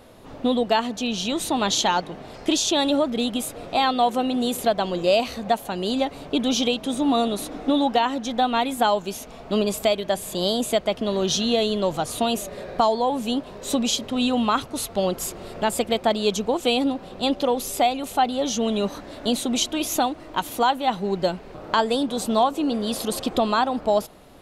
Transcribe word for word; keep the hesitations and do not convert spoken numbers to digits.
No lugar de Gilson Machado, Cristiane Rodrigues é a nova ministra da Mulher, da Família e dos Direitos Humanos, no lugar de Damares Alves. No Ministério da Ciência, Tecnologia e Inovações, Paulo Alvim substituiu Marcos Pontes. Na Secretaria de Governo, entrou Célio Faria Júnior, em substituição a Flávia Arruda. Além dos nove ministros que tomaram posse